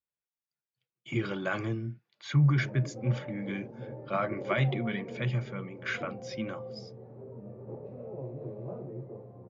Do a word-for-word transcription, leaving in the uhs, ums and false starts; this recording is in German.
Ihre langen, zugespitzten Flügel ragen weit über den fächerförmigen Schwanz hinaus.